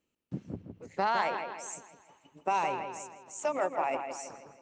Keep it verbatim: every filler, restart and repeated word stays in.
Vibes. Vibes. Summer vibes.